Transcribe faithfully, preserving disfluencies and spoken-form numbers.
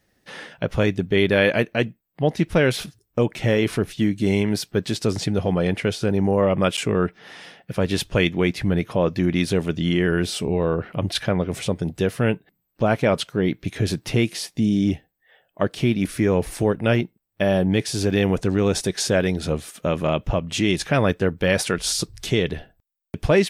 I played the beta. I, I multiplayer's okay for a few games, but just doesn't seem to hold my interest anymore. I'm not sure if I just played way too many Call of Duties over the years, or I'm just kind of looking for something different. Blackout's great because it takes the arcadey feel of Fortnite and mixes it in with the realistic settings of, of uh, P U B G. It's kind of like their bastard kid. It plays